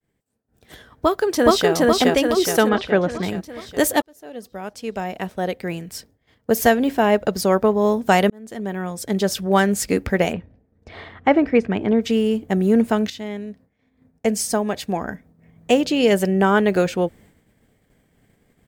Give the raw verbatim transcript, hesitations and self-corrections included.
Welcome to the Welcome show, to the show. and thank you so much for listening. This episode is brought to you by Athletic Greens, with seventy-five absorbable vitamins and minerals in just one scoop per day. I've increased my energy, immune function, and so much more. A G is a non-negotiable